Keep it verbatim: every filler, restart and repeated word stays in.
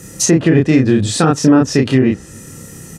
sécurité, du, du sentiment de sécurité.